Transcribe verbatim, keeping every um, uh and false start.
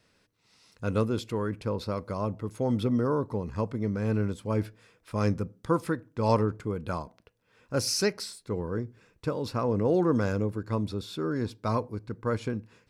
Another story tells how God performs a miracle in helping a man and his wife find the perfect daughter to adopt. A sixth story tells how an older man overcomes a serious bout with depression